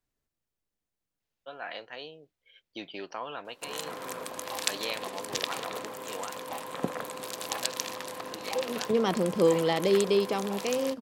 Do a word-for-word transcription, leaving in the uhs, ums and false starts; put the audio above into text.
Với lại em thấy chiều chiều tối là mấy cái khoảng thời gian mà mọi người hoạt động cũng nhiều á. Cho nên thư giãn hơn á. Nhưng mà thường thường là đi đi trong cái